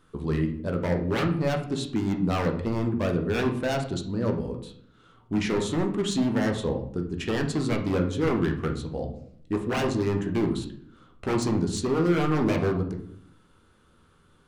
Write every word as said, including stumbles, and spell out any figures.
At about one half the speed now attained by the very fastest mailboats, we shall soon perceive also that the chances of the auxiliary principle, if wisely introduced, placing the sailor on a level with the